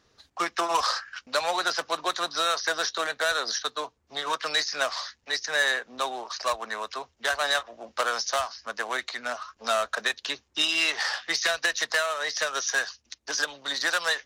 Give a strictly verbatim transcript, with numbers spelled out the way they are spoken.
които да могат да се подготвят за следващата Олимпиада, защото нивото наистина, наистина е много слабо нивото. Бях на няколко първенства на девойки, на, на кадетки и истината е, че трябва наистина да се, да се мобилизираме